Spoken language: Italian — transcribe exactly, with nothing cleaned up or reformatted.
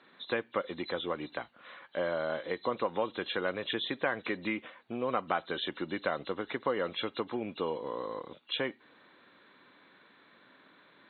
step e di casualità, eh, e quanto a volte c'è la necessità anche di non abbattersi più di tanto, perché poi a un certo punto eh, c'è